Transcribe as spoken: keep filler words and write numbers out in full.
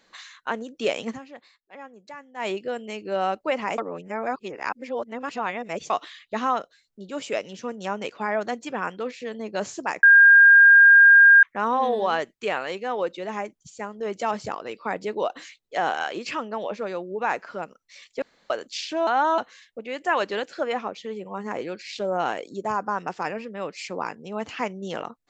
啊，你点一个，它是让你站在一个那个柜台中，应该要给大家不是我那块小玩意儿没有，然后你就选你说你要哪块肉，但基本上都是那个四百。然后我点了一个我觉得还相对较小的一块，结果呃一称跟我说有五百克呢，就我吃了，我觉得在我觉得特别好吃的情况下，也就吃了一大半吧，反正是没有吃完，因为太腻了。